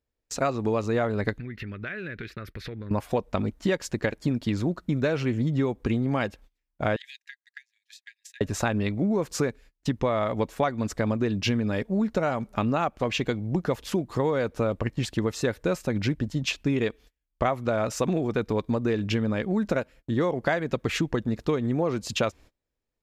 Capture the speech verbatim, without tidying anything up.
сразу была заявлена как мультимодальная, то есть она способна на вход там и текст, и картинки, и звук, и даже видео принимать. И вот как показывают у себя на сайте сами гугловцы, типа вот флагманская модель Gemini Ultra, она вообще как бык овцу кроет практически во всех тестах джи пи ти четыре. Правда, саму вот эту вот модель Gemini Ultra, ее руками-то пощупать никто не может сейчас.